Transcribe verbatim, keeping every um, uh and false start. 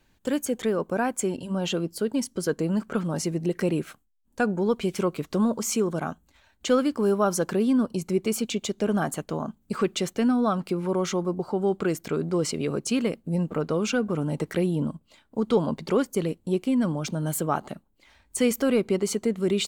тридцять три операції і майже відсутність позитивних прогнозів від лікарів. Так було п'ять років тому у Сілвера. Чоловік воював за країну із дві тисячі чотирнадцятого, і хоч частина уламків ворожого вибухового пристрою досі в його тілі, він продовжує боронити країну. У тому підрозділі, який не можна називати. Це історія п'ятдесятидворічного